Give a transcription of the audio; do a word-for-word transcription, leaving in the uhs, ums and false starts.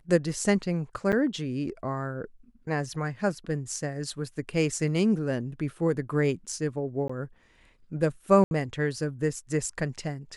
The dissenting clergy are, as my husband says was the case in England before the Great Civil War, the fomenters of this discontent.